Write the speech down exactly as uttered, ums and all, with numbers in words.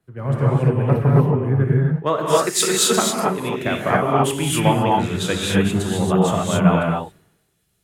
To be honest, they also win that from the Well, it's, it's, it's just that, you know, speeds long runs and segmentation towards that somewhere else.